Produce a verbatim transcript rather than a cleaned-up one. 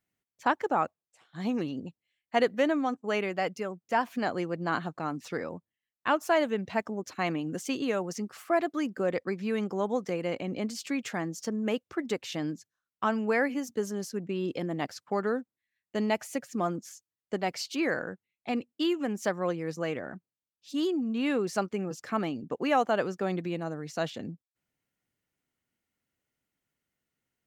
Talk about timing. Had it been a month later, that deal definitely would not have gone through. Outside of impeccable timing, the C E O was incredibly good at reviewing global data and industry trends to make predictions on where his business would be in the next quarter, the next six months, the next year, and even several years later. He knew something was coming, but we all thought it was going to be another recession.